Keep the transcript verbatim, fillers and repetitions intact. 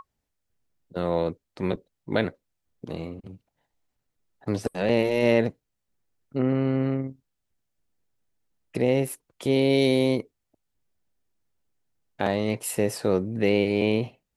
No, tú me... Bueno, eh, vamos a ver. Mm, ¿crees que hay exceso de